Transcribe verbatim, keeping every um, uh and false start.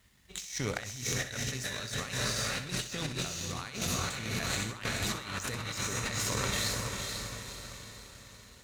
Make sure and he said the place was right. Make sure we are right. We have the right place. Then he's the best for us.